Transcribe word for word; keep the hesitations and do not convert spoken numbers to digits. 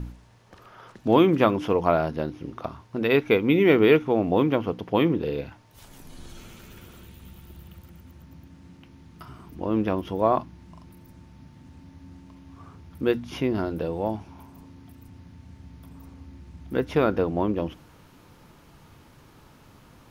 모임 장소로 가야 하지 않습니까? 근데 이렇게 미니맵에 이렇게 보면 모임 장소가 또 보입니다. 이게. 모임 장소가 매칭 하는 데고, 매칭 하는 데가 모임 장소.